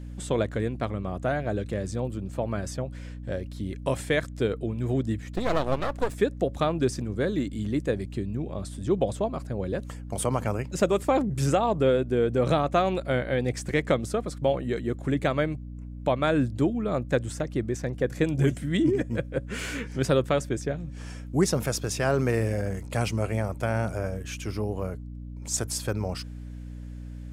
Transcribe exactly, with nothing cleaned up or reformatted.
sur la colline parlementaire à l'occasion d'une formation euh, qui est offerte aux nouveaux députés. Alors, on en profite pour prendre de ses nouvelles et il est avec nous en studio. Bonsoir, Martin Ouellette. Bonsoir, Marc-André. Ça doit te faire bizarre de, de, de rentendre un, un extrait comme ça parce que, bon, il a, il a coulé quand même pas mal d'eau là, entre Tadoussac et Baie-Sainte-Catherine depuis. Mais ça doit te faire spécial. Oui, ça me fait spécial, mais euh, quand je me réentends, euh, je suis toujours euh, satisfait de mon choix.